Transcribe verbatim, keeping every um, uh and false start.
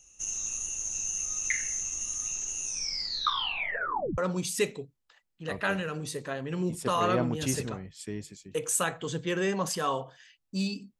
Era muy seco y la Ok. carne era muy seca. Y a mí no me Y se gustaba la perdía comida muchísimo. seca. eh. Sí, sí, sí. Exacto, se pierde demasiado. Y